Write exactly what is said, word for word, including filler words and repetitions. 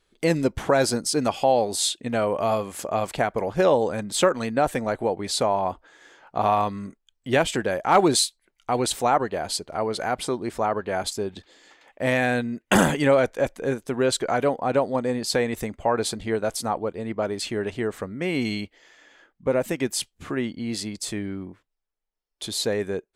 in the presence, in the halls, you know, of, of Capitol Hill, and certainly nothing like what we saw um, yesterday. I was, I was flabbergasted. I was absolutely flabbergasted. And, you know, at, at, at the risk, I don't, I don't want to say anything partisan here. That's not what anybody's here to hear from me. But I think it's pretty easy to, to say that